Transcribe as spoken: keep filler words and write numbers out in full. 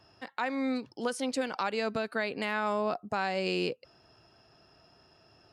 I'm listening to an audiobook right now by